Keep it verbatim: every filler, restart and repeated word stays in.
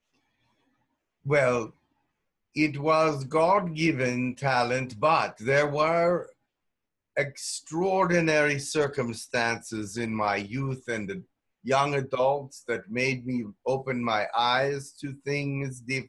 Well, it was God-given talent, but there were extraordinary circumstances in my youth and the young adults that made me open my eyes to things,